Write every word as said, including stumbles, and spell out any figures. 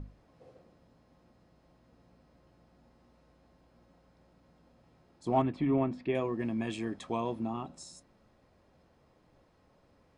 So on the two to one scale, we're going to measure twelve knots.